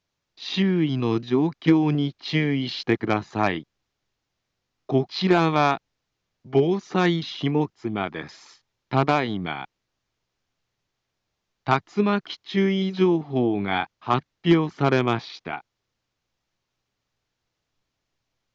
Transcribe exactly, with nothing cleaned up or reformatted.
周囲の状況に注意してください。こちらは防災下妻です。ただいま、竜巻注意情報が発表されました。